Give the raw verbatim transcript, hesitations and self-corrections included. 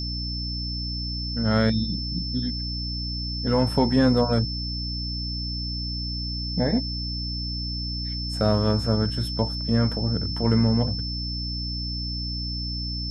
Euh, il, il- il en faut bien dans la... Oui, ça va, ça va, je se porte bien pour le, pour le moment.